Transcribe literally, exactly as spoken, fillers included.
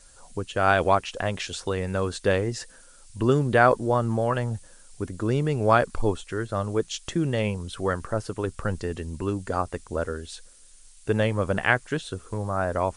which I watched anxiously in those days, bloomed out one morning with gleaming white posters on which two names were impressively printed in blue Gothic letters, the name of an actress of whom I had often